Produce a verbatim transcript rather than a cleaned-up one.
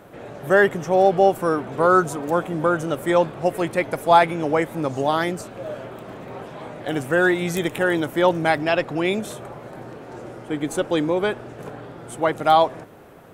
Very controllable for birds, working birds in the field. Hopefully take the flagging away from the blinds. And it's very easy to carry in the field. Magnetic wings. So you can simply move it, swipe it out,